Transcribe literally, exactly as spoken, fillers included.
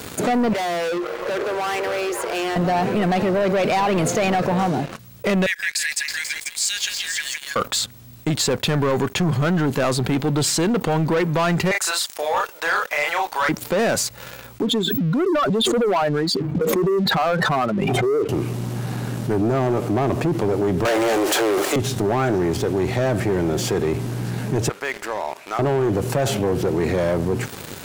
spend the day, go to the wineries, and uh, you know, make it a really great outing and stay in Oklahoma. And neighboring states improving from such as your works. Each September, over two hundred thousand people descend upon Grapevine, Texas for their annual Grape Fest, which is good not just for the wineries, but for the entire economy. Tourism. The amount of people that we bring into each of the wineries that we have here in the city, it's a big draw. Not only the festivals that we have, which